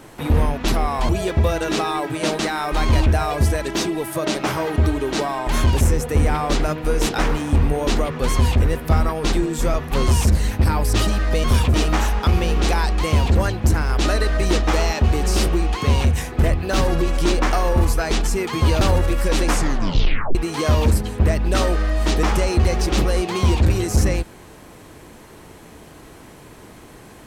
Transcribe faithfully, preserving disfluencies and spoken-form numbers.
You on call, we above the law, we on y'all. I got dogs that'll chew a fucking hole through the wall. But since they all love us, I need more rubbers. And if I don't use rubbers, housekeeping, I mean goddamn one time, let it be a bad bitch sweeping. That know we get O's like Tibio, because they see videos. That know the day that you play me, it be the same.